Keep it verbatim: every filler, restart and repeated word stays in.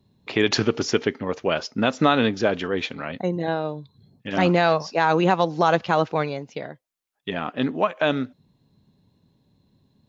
located to the Pacific Northwest. And that's not an exaggeration, right? I know. Yeah. I know. Yeah, we have a lot of Californians here. Yeah. And what um